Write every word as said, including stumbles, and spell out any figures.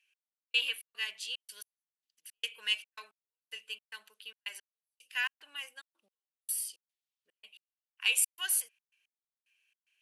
bem refogadinho, se você ver como é que tá o gosto, ele tem que estar um pouquinho mais adocicado, mas não doce, né? Aí se você